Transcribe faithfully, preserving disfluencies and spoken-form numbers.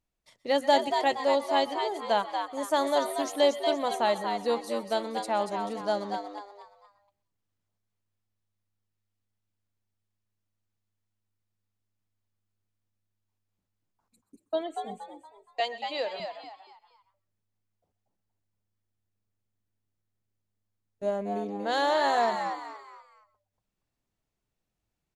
Biraz daha dikkatli olsaydınız da insanları suçlayıp durmasaydınız. Yok cüzdanımı çaldın, cüzdanımı. Konuşun. Ben gidiyorum. Ben bilmem.